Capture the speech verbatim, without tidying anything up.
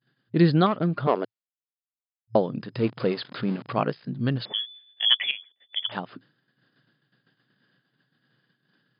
It is not uncommon for the following to take place between a Protestant minister and a Catholic.